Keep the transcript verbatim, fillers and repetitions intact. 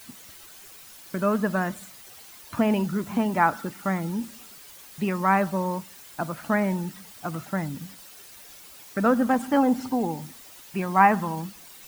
For those of us planning group hangouts with friends, the arrival of a friend of a friend. For those of us still in school, the arrival